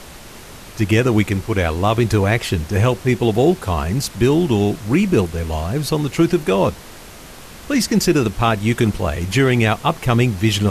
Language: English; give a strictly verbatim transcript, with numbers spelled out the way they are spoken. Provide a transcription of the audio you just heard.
Together we can put our love into action to help people of all kinds build or rebuild their lives on the truth of God. Please consider the part you can play during our upcoming Vision